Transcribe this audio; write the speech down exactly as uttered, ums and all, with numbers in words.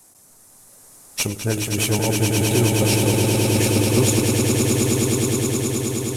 Przymknęliśmy się obok tyłu naszego